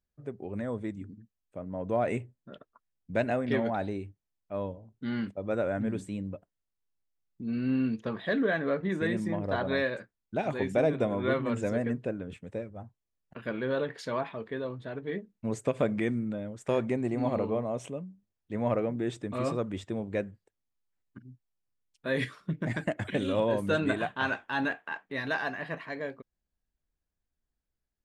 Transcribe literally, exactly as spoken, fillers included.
باغنيه وفيديو، فالموضوع ايه بان قوي ان هو كبر. عليه. اه امم فبداوا يعملوا امم سين بقى، امم طب حلو، يعني بقى في سين زي سين بتاع المهرجانات. الراب، لا زي خد سين بالك ده موجود من الرابرز زمان، كده. انت اللي مش متابع. خلي بالك شواحة وكده ومش عارف ايه. مصطفى الجن مصطفى الجن ليه مهرجان مو... اصلا، ليه مهرجان بيشتم فيه صوت اه بيشتمه بجد. ايوه. اللي هو مش استنى، انا بيلقح. انا يعني لا، انا اخر حاجه